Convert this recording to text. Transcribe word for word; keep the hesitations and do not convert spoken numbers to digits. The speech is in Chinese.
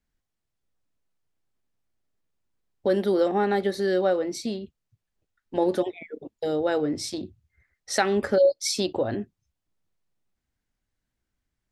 文组的话，那就是外文系，某种语文的外文系，商科气管。